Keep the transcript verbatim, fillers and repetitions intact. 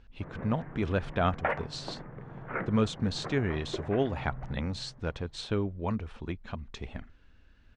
He could not be left out of this, the most mysterious of all the happenings that had so wonderfully come to him.